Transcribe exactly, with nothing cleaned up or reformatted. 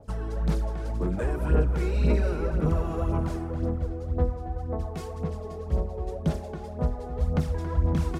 will never be alone.